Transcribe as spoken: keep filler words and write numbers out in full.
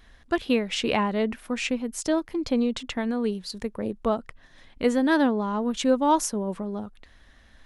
But here, she added, for she had still continued to turn the leaves of the great book, is another law which you have also overlooked.